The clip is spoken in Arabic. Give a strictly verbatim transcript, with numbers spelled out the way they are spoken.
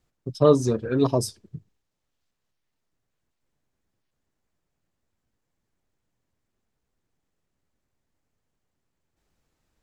بتهزر، ايه اللي حصل؟